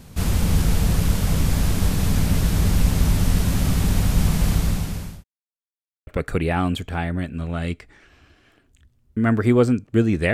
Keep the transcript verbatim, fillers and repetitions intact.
About Cody Allen's retirement and the like. Remember, he wasn't really there